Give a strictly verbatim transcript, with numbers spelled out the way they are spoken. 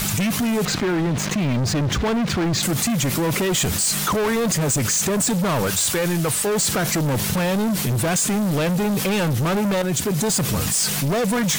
deeply experienced teams in twenty-three strategic locations. Corient has extensive knowledge spanning the full spectrum of planning, investing, lending, and money management disciplines. Leverage